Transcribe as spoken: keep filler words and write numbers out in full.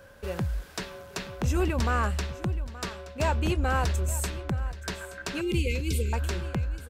Júlio Mar, Gabi Matos, Yuriel Isaac,